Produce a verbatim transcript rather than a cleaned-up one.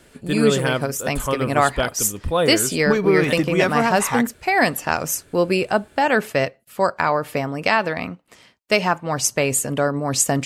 didn't usually really have host Thanksgiving at our house. Of the players. This year, wait, wait, we were wait, thinking we that my husband's hack- parents' house will be a better fit for our family gathering. They have more space and are more central